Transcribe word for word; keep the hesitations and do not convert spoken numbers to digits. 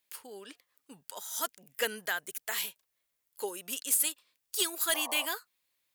پھول بہت گندا دکھتا ہے۔ کوئی بھی اسے کیوں خریدے گا؟